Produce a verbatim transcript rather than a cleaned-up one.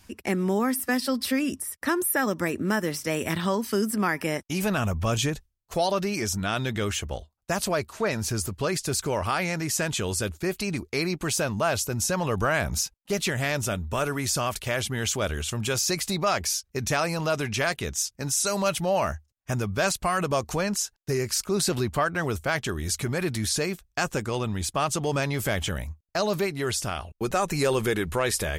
and more special treats. Come celebrate Mother's Day at Whole Foods Market. Even on a budget, quality is non-negotiable. That's why Quince is the place to score high-end essentials at fifty to eighty percent less than similar brands. Get your hands on buttery soft cashmere sweaters from just sixty bucks, Italian leather jackets, and so much more. And the best part about Quince, they exclusively partner with factories committed to safe, ethical, and responsible manufacturing. Elevate your style without the elevated price tag